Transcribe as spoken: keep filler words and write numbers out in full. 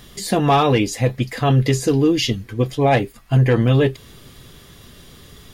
Somalis had become disillusioned with life under military